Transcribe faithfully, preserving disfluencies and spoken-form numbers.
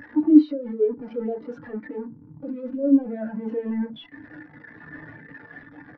Let me show you that he loved his country, but he was no lover of his own age.